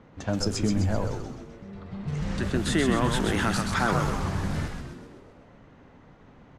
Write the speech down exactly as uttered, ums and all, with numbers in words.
Intensive human health. The consumer ultimately has the power.